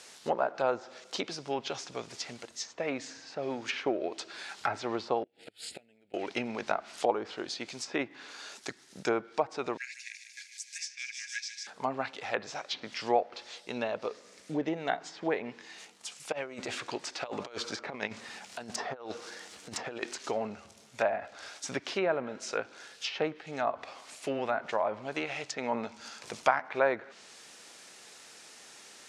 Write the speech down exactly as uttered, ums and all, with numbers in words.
What that does, keeps the ball just above the tin, but it stays so short as a result of stunning the ball in with that follow through. So you can see the, the butt of the racket, my racket head is actually dropped in there, but within that swing, it's very difficult to tell the burst is coming until, until it's gone there. So the key elements are shaping up for that drive, whether you're hitting on the, the back leg